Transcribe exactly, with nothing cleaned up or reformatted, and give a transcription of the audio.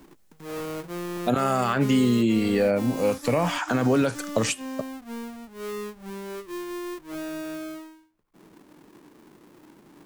انا عندي آه، م- آه، اقتراح. انا بقول لك أرش...